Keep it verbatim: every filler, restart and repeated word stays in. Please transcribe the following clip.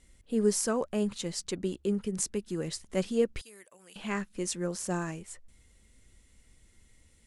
He was so anxious to be inconspicuous that he appeared only half his real size.